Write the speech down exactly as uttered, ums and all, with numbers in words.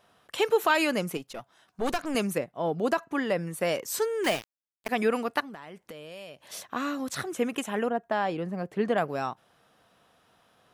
캠프파이어 냄새 있죠. 모닥 냄새, 어, 모닥불 냄새, 순내. 약간 요런 거 딱 날 때, 아, 참 재밌게 잘 놀았다, 이런 생각 들더라고요.